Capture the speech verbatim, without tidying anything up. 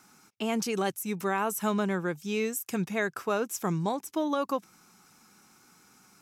Angie lets you browse homeowner reviews, compare quotes from multiple local